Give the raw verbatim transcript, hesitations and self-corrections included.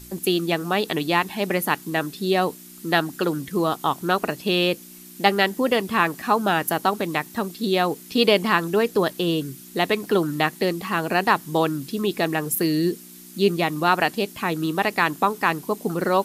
จีนยังไม่อนุญาตให้บริษัทนำเที่ยวนำกลุ่มทัวร์ออกนอกประเทศดังนั้นผู้เดินทางเข้ามาจะต้องเป็นนักท่องเที่ยวที่เดินทางด้วยตัวเองและเป็นกลุ่มนักเดินทางระดับบนที่มีกำลังซื้อยืนยันว่าประเทศไทยมีมาตรการป้องกันควบคุมโรค